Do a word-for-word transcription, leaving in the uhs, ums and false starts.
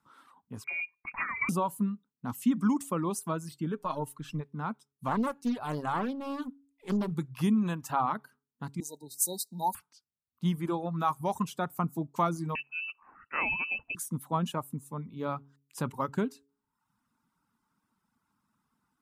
Jetzt besoffen, nach viel Blutverlust, weil sich die Lippe aufgeschnitten hat, wandert die alleine in den beginnenden Tag, nach dieser durchzechten Nacht, die wiederum nach Wochen stattfand, wo quasi noch die nächsten Freundschaften von ihr zerbröckelt.